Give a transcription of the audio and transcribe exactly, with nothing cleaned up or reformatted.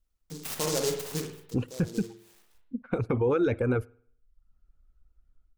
بتتفرج عليه. انا بقول لك انا